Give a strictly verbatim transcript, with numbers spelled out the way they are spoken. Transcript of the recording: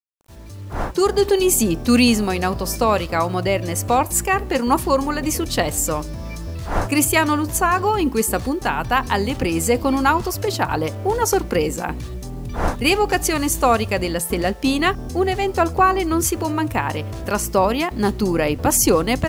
Tour de Tunisie, turismo in autostorica o moderne sports car per una formula di successo. Cristiano Luzzago in questa puntata alle prese con un'auto speciale, una sorpresa. Rievocazione storica della Stella Alpina, un evento al quale non si può mancare, tra storia, natura e passione per